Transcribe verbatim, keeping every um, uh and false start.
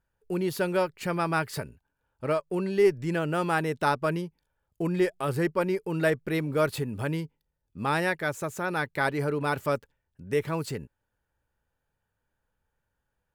उनीसँग क्षमा माग्छन् र उनले दिन नमाने तापनि उनले अझै पनि उनलाई प्रेम गर्छिन् भनी मायाका ससाना कार्यहरूमार्फत देखाउँछिन्।